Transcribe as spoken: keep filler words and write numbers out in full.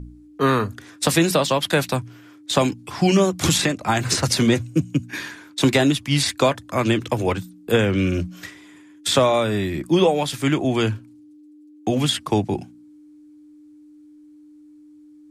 Mm. Så findes der også opskrifter, som hundrede procent egner sig til mænd, som gerne vil spise godt og nemt og hurtigt. Øhm, så øh, udover selvfølgelig Ove, Oves kogebog,